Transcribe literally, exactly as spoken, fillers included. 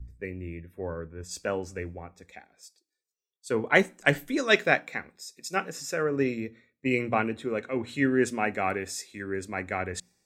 they need for the spells they want to cast. So I I feel like that counts. It's not necessarily being bonded to like, oh, here is my goddess, here is my goddess.